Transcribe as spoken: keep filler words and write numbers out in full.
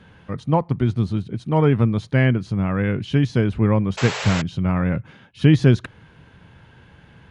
It's not the businesses. It's not even the standard scenario. She says we're on the step change scenario. She says